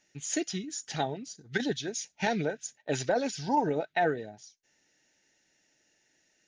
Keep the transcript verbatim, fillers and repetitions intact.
in cities, towns, villages, hamlets, as well as rural areas.